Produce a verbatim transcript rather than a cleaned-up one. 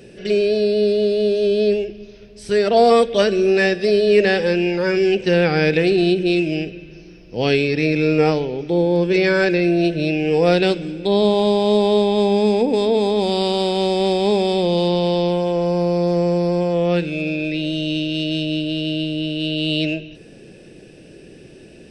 صراط الذين أنعمت عليهم غير المغضوب عليهم ولا الضالين.